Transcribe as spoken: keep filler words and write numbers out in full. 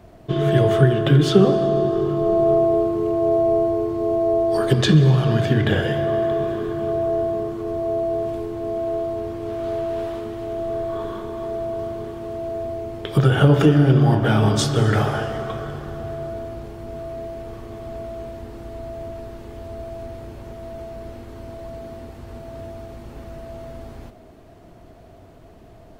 Feel free to do so, or continue on with your day. With a healthier and more balanced third eye.